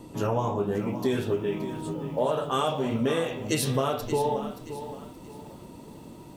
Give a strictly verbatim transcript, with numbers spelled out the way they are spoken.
रवां हो जाएगी, तेज हो जाएगी। और आप मैं इस बात को